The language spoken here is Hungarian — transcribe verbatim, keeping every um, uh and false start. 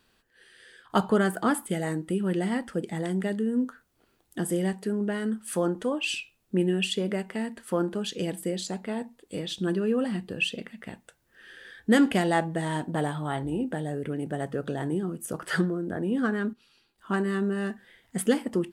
akkor az azt jelenti, hogy lehet, hogy elengedünk az életünkben fontos minőségeket, fontos érzéseket és nagyon jó lehetőségeket. Nem kell ebbe belehalni, beleőrülni, beledögleni, ahogy szoktam mondani, hanem, hanem ezt lehet úgy